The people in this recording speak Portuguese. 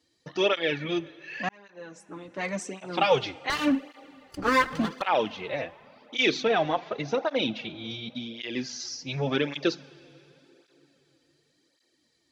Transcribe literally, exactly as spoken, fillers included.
Doutora, me ajuda. Ai, meu Deus, não me pega assim. Não. Fraude. É. Fraude, é. Isso, é uma... Exatamente. E, e eles envolveram muitas...